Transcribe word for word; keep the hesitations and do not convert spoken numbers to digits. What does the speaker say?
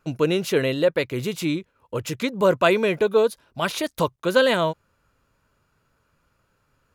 कंपनीन शेणयल्ल्या पॅकेजीची अचकीत भरपाई मेळटकच मातशें थक्क जालें हांव.